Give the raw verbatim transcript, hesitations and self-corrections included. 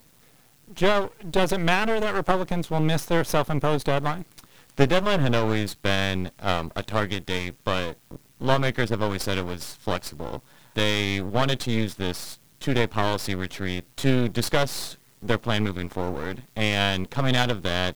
Joe, does it matter that Republicans will miss their self-imposed deadline? The deadline had always been um, a target date, but lawmakers have always said it was flexible. They wanted to use this two-day policy retreat to discuss their plan moving forward. And coming out of that,